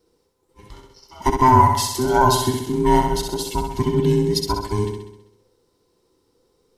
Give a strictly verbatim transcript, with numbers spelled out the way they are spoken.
About two hours fifteen minutes constructed within this blockade.